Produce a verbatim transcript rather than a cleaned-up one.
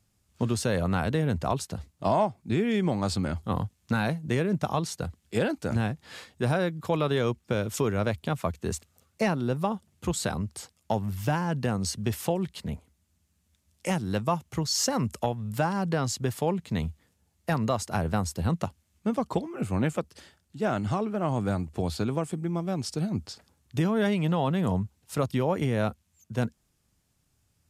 Och då säger jag, nej det är det inte alls det. Ja, det är det ju många som är. Ja. Nej, det är det inte alls det. Är det inte? Nej. Det här kollade jag upp förra veckan faktiskt. elva procent av världens befolkning. elva procent av världens befolkning endast är vänsterhänta. Men var kommer det ifrån? Är det för att hjärnhalvorna har vänt på sig? Eller varför blir man vänsterhänt? Det har jag ingen aning om. För att jag är den